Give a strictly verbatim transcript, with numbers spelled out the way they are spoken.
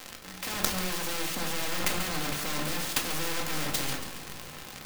County organizations are recommended for best availability.